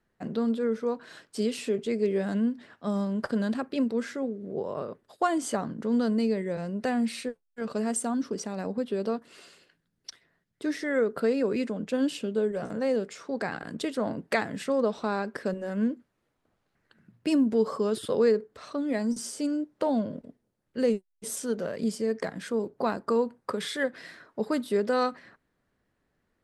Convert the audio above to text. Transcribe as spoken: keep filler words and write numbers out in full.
感动，就是说，即使这个人，嗯，可能他并不是我幻想中的那个人，但是和他相处下来，我会觉得，就是可以有一种真实的人类的触感。这种感受的话，可能并不和所谓的怦然心动类似的一些感受挂钩。可是我会觉得。